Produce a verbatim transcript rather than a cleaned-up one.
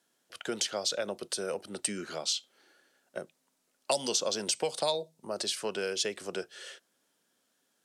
op het kunstgras en op het, uh, op het natuurgras. Uh, anders als in de sporthal, maar het is voor de, zeker voor de